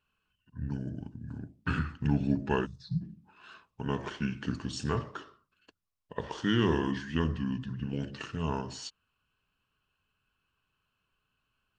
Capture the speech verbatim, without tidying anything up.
nos, nos, nos repas et tout. On a pris quelques snacks. Après, euh, je viens de, de lui montrer un